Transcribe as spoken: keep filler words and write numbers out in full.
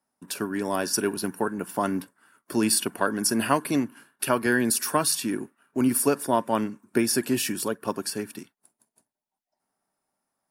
to realize that it was important to fund police departments? And how can Calgarians trust you when you flip-flop on basic issues like public safety?